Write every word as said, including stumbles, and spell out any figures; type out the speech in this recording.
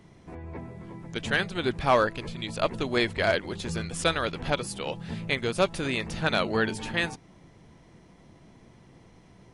The transmitted power continues up the waveguide, which is in the center of the pedestal, and goes up to the antenna where it is trans-